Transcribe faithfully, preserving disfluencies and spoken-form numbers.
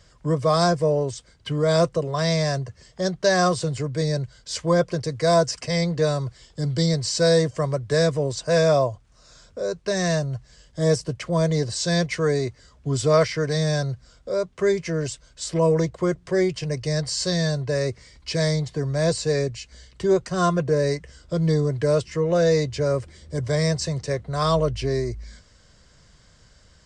revivals throughout the land, and thousands were being swept into God's kingdom and being saved from a devil's hell. Uh, then, as the twentieth century was ushered in, uh, preachers slowly quit preaching against sin. They changed their message to accommodate a new industrial age of advancing technology.